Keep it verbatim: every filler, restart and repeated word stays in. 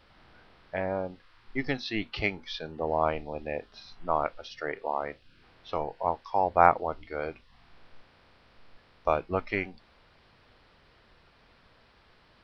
And you can see kinks in the line when it's not a straight line. So I'll call that one good. But looking